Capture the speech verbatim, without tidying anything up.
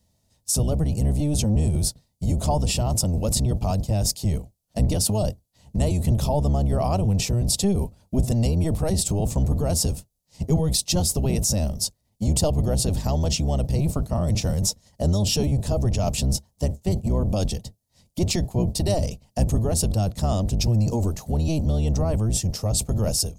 Celebrity interviews or news, you call the shots on what's in your podcast queue. And guess what? Now you can call them on your auto insurance too with the Name Your Price tool from Progressive. It works just the way it sounds. You tell Progressive how much you want to pay for car insurance, and they'll show you coverage options that fit your budget. Get your quote today at Progressive dot com to join the over twenty-eight million drivers who trust Progressive.